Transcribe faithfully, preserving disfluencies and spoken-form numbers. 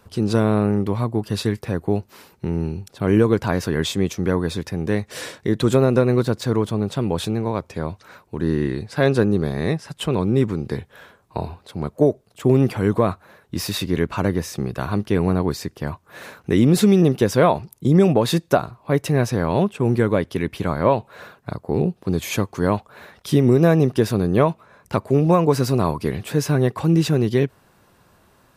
긴장도 하고 계실 테고 음, 전력을 다해서 열심히 준비하고 계실 텐데 이 도전한다는 것 자체로 저는 참 멋있는 것 같아요. 우리 사연자님의 사촌 언니분들 어, 정말 꼭 좋은 결과 있으시기를 바라겠습니다. 함께 응원하고 있을게요. 네, 임수민님께서요. 임용 멋있다. 화이팅 하세요. 좋은 결과 있기를 빌어요. 라고 보내주셨고요. 김은하님께서는요. 다 공부한 곳에서 나오길 최상의 컨디션이길